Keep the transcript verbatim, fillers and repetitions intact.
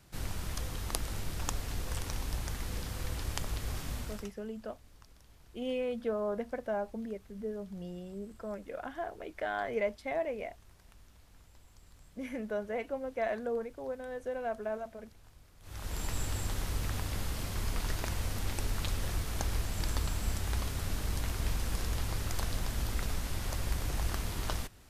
Así solito. Y yo despertaba con billetes de dos mil, como yo, ajá, oh my god, y era chévere ya. Entonces como que lo único bueno de eso era la plata, porque